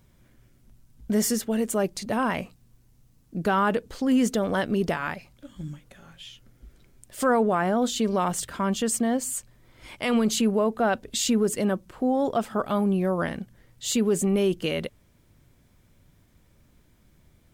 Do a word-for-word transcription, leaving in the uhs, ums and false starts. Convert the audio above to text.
This is what it's like to die. God, please don't let me die. Oh, my gosh. For a while, she lost consciousness. And when she woke up, she was in a pool of her own urine. She was naked.